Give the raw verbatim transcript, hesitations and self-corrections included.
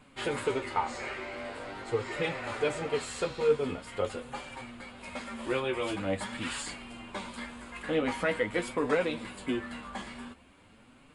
to the top. So it can't, it doesn't get simpler than this, does it? Really, really nice piece. Anyway, Frank, I guess we're ready to